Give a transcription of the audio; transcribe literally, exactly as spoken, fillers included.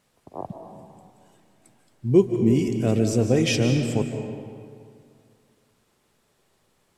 Book me a reservation for